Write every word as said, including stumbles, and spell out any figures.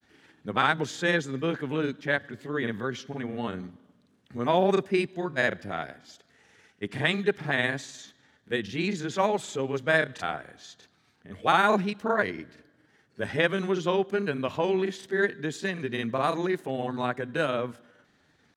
The Bible says in the book of Luke, chapter three, and verse twenty-one, when all the people were baptized, it came to pass that Jesus also was baptized. And while he prayed, the heaven was opened, and the Holy Spirit descended in bodily form like a dove